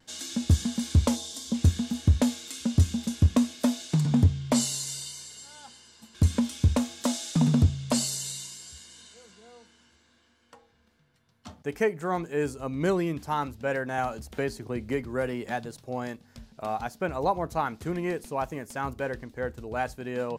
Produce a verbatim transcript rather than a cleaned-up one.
The kick drum is a million times better now. It's basically gig ready at this point. Uh, I spent a lot more time tuning it, so I think it sounds better compared to the last video.